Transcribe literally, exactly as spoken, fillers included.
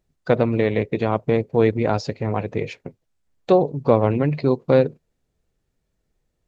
कदम ले ले कि जहाँ पे कोई भी आ सके हमारे देश में। तो गवर्नमेंट के ऊपर